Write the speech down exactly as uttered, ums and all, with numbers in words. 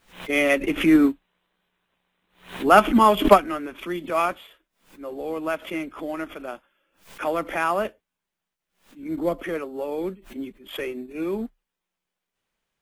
And if you left mouse button on the three dots in the lower left-hand corner for the color palette, you can go up here to load, and you can say new,